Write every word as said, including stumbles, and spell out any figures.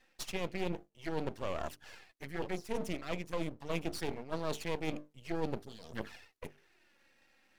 champion, you're in the playoff. If you're a Big Ten team, I can tell you blanket statement, one loss champion, you're in the playoff.